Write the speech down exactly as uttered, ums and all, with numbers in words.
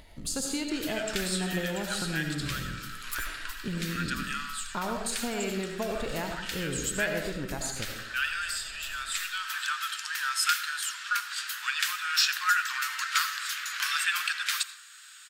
Så siger de, at øh, man laver sådan en, en aftale, hvor det er, øh, hvad er det, der skal.